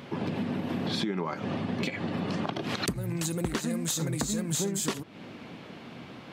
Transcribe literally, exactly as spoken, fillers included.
See you in a while. Okay.